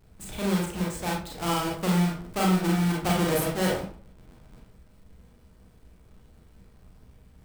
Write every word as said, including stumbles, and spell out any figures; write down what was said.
tenants can expect uh, from, from the budget as a whole.